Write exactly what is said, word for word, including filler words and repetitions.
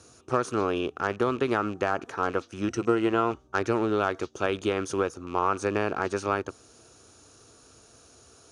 Personally, I don't think I'm that kind of YouTuber, you know? I don't really like to play games with mods in it. I just like to